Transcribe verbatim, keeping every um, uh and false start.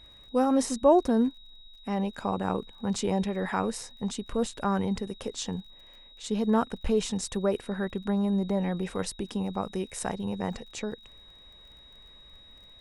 "Well, Missus Bolton," Annie called out when she entered her house, and she pushed on into the kitchen. She had not the patience to wait for her to bring in the dinner before speaking about the exciting event at church.